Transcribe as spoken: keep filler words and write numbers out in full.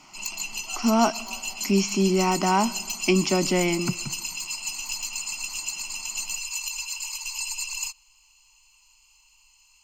Claude Griselda and Georgian.